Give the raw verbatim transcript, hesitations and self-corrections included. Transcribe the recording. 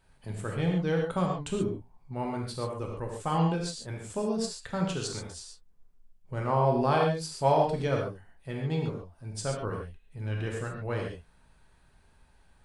and for him there come, too, moments of the profoundest and fullest consciousness, when all lives fall together and mingle and separate in a different way.